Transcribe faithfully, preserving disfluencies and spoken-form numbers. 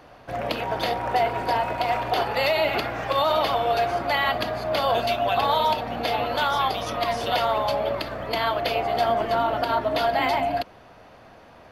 Nowadays, you know it's all about the money.